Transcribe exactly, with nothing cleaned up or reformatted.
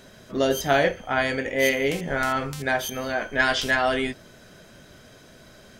Blood type, I am an A. Um, national nationality.